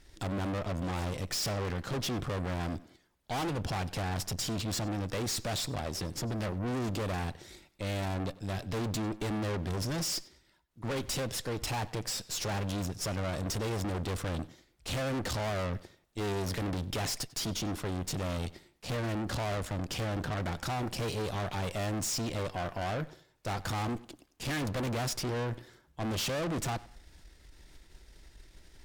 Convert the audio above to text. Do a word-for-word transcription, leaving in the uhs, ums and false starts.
a member of my accelerator coaching program onto the podcast to teach you something that they specialize in, something they're really good at and that they do in their business. Great tips, great tactics, strategies, et cetera. And today is no different. Karen Carr is going to be guest teaching for you today. Karen Carr from Karen Carr dot com, K A R I N C A R R dot com. Karen's been a guest here on the show. We talked